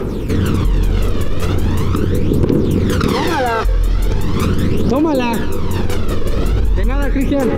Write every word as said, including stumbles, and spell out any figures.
Tómala. Tómala. De nada, Cristian.